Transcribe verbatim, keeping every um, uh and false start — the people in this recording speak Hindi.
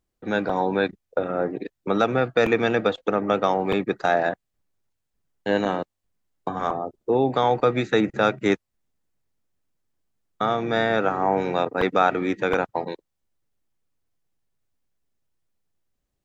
मैं गांव में अ, मतलब मैं पहले मैंने बचपन अपना गांव में ही बिताया है है ना। हाँ, तो गांव का भी सही था खेत। हाँ, मैं रहा हूँगा भाई, बारहवीं तक रहा हूँ।